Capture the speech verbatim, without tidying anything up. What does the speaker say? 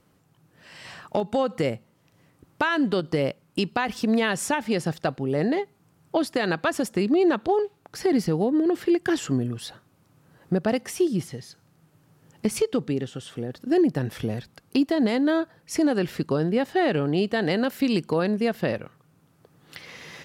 Οπότε πάντοτε υπάρχει μια ασάφεια σε αυτά που λένε, ώστε ανά πάσα στιγμή να πούν, ξέρεις, εγώ μόνο φιλικά σου μιλούσα. Με παρεξήγησες. Εσύ το πήρες ως φλερτ. Δεν ήταν φλερτ. Ήταν ένα συναδελφικό ενδιαφέρον ή ήταν ένα φιλικό ενδιαφέρον.